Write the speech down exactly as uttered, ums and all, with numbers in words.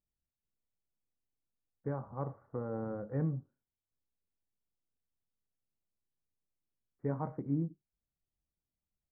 فيها حرف ام؟ فيها حرف اي؟